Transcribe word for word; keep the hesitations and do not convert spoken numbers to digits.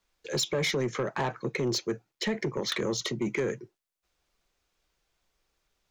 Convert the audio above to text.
especially for applicants with technical skills, to be good.